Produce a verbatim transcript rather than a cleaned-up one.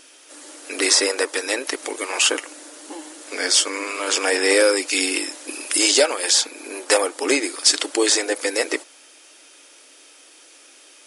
de ser independiente, ¿por qué no serlo? Mm. Es, un, es una idea de que, y ya no es un tema del político, si tú puedes ser independiente,